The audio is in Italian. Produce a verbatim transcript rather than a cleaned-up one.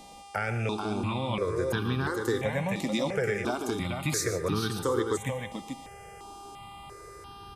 hanno un ruolo determinante, parliamo anche di opere d'arte di altissimo valore storico.